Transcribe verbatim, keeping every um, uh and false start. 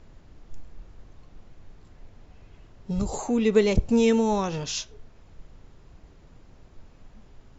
ну хули блять не можешь